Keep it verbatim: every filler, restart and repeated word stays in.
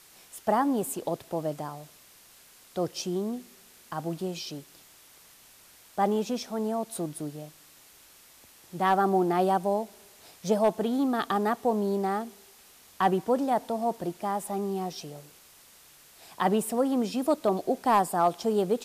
Správne si odpovedal. To čiň a budeš žiť. Pán Ježiš ho neodsudzuje. Dáva mu najavo, že ho prijíma a napomína, aby podľa toho prikázania žil. Aby svojim životom ukázal, čo je väčšie